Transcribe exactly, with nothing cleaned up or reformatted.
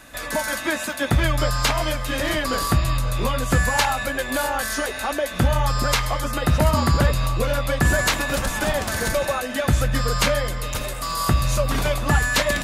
Pumping fists if you feel me, I'm if you hear me. Learn to survive in the non-trait. I make wrong pay, others make crime pay. Whatever it takes to live a stand, cause nobody else will give a damn. So we live like